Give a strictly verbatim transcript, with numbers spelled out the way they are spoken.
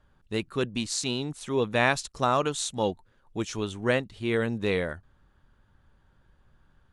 They could be seen through a vast cloud of smoke which was rent here and there.